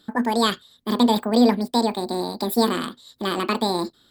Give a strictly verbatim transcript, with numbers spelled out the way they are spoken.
Vos podrías de repente descubrir los misterios que, que, que encierra la, la parte